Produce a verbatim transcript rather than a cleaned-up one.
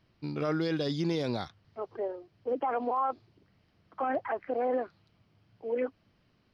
ra lwe la yine nga okay we ta mo ko asrela we